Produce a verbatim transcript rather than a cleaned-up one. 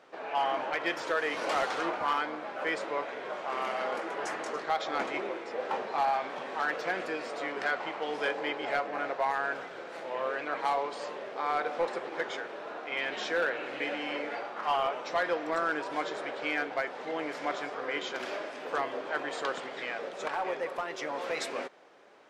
Um, I did start a uh, group on Facebook uh, for caution on decoys. Um, our intent is to have people that maybe have one in a barn or in their house uh, to post up a picture and share it. Maybe uh, try to learn as much as we can by pulling as much information from every source we can. So how would they find you on Facebook?